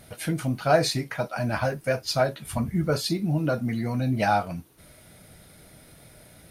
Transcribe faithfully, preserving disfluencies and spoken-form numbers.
fünfunddreißig hat eine Halbwertszeit von über siebenhundert Millionen Jahren.